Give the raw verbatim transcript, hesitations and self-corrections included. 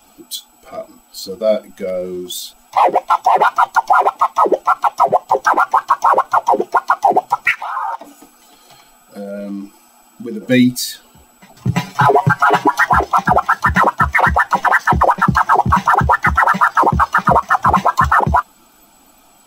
pattern. So that goes um, with a beat.